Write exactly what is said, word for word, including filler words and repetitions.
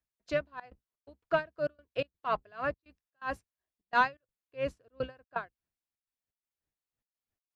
चे भायर उपकार करून एक पापलांवाची कास डायड केस रोलर काड.